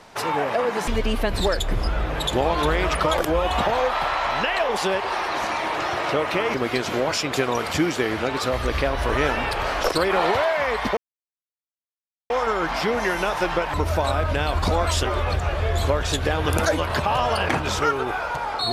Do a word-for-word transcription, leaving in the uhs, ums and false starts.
Oh, this is the defense work. Long range, Caldwell Pope nails it. It's okay. Against Washington on Tuesday. Nuggets off the count for him. Straight away. Porter Junior, nothing but number five. Now Clarkson. Clarkson down the middle to Collins, who